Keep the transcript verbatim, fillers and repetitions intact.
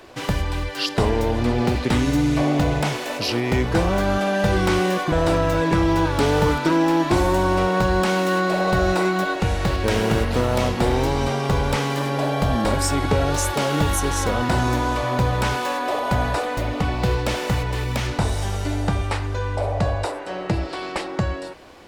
Что внутри сжигает на любовь другой, эта боль навсегда останется со мной.